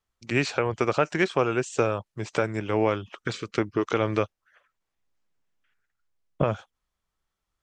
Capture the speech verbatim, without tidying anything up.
جيش حلو. انت دخلت جيش ولا لسه مستني اللي هو الكشف الطبي والكلام ده؟ اه.